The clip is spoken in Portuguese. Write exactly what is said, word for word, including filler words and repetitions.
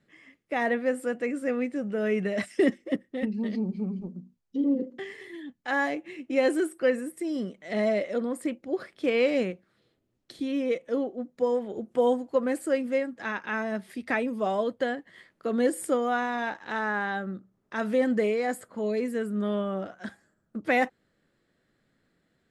Cara, a pessoa tem que ser muito doida. Ai, e essas coisas assim, eh, eu não sei por que que o o povo o povo começou a inventar a ficar em volta, começou a a a vender as coisas no